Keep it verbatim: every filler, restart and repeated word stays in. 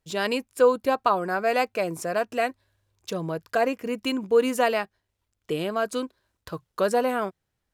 ज्यांनी चवथ्या पांवड्यावेल्या कॅन्सरांतल्यान चमत्कारीक रितीन बरीं जाल्या तें वाचून थक्क जालें हांव.